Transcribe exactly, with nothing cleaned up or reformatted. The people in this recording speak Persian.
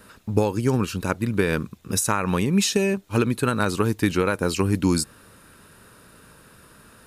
باقی عمرشون تبدیل به سرمایه میشه. حالا میتونن از راه تجارت، از راه دزدی